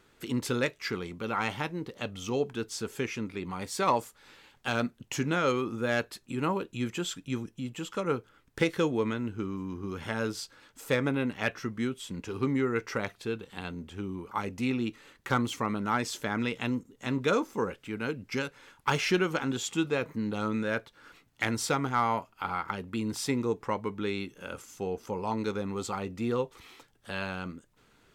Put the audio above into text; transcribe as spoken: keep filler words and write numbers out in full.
intellectually, but I hadn't absorbed it sufficiently myself um, to know that, you know what, you've just you you just got to pick a woman who who has feminine attributes and to whom you're attracted, and who ideally comes from a nice family, and and go for it. You know, just, I should have understood that and known that. And somehow uh, I'd been single probably uh, for, for longer than was ideal. Um,